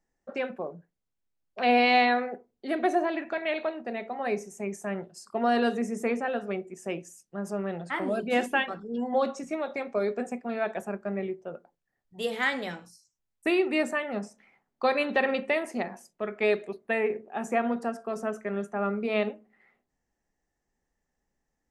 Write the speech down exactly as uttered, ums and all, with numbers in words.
Tiempo. Eh, yo empecé a salir con él cuando tenía como dieciséis años, como de los dieciséis a los veintiséis, más o menos, ah, como diez años, muchísimo tiempo. Yo pensé que me iba a casar con él y todo. ¿diez años? Sí, diez años, con intermitencias, porque pues, te, hacía muchas cosas que no estaban bien.